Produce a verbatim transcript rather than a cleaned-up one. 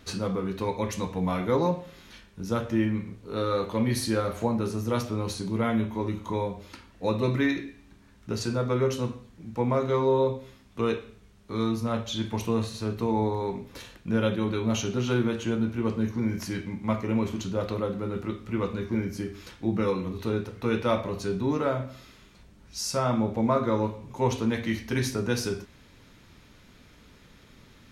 se nabavi to očno pomagalo. Zatim Komisija Fonda za zdravstveno osiguranje ukoliko odobri da se nabavi očno pomagalo, to je znači, pošto se to ne radi ovdje u našoj državi, već u jednoj privatnoj klinici, makar je moj slučaj da ja to radim u jednoj privatnoj klinici u Beogradu. To je, to je ta procedura. Samo pomagalo košta nekih tristo deset